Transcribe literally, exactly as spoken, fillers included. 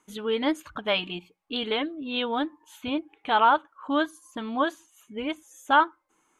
Zwina s teqbaylit: ilem, yiwen, sin, kraḍ, kuẓ, semmus, sḍis, ṣa.